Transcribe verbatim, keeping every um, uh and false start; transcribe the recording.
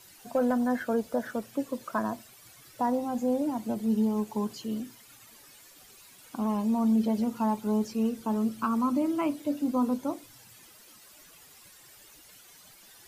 করলাম না, শরীরটা সত্যি খুব খারাপ। তারই মাঝে আপনার ভিডিও করছি আর মন মেজাজও খারাপ রয়েছে। কারণ আমাদের লাইফটা কি বলতো,